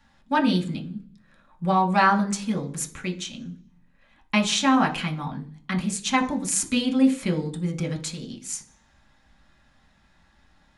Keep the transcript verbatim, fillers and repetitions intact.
One evening, while Rowland Hill was preaching, a shower came on, and his chapel was speedily filled with devotees.